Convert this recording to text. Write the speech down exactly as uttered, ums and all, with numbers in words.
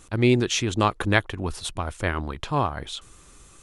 I mean that she is not connected with us by family ties.